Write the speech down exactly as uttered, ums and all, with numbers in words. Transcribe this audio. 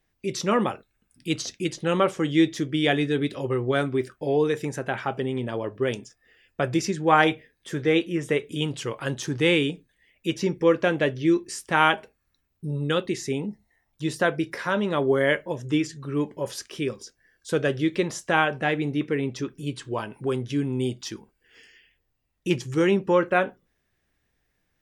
it's normal. It's it's normal for you to be a little bit overwhelmed with all the things that are happening in our brains. But this is why today is the intro. And today, it's important that you start noticing, you start becoming aware of this group of skills so that you can start diving deeper into each one when you need to. It's very important